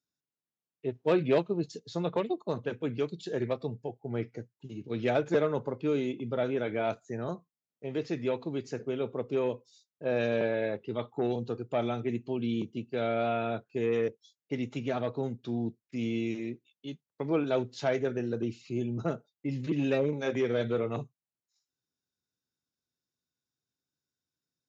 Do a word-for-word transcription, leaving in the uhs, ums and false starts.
E poi Djokovic, sono d'accordo con te, poi Djokovic è arrivato un po' come il cattivo, gli altri erano proprio i, i bravi ragazzi, no? E invece Djokovic è quello proprio eh, che va contro, che parla anche di politica, che, che litigava con tutti, il- proprio l'outsider del- dei film, il villain direbbero, no?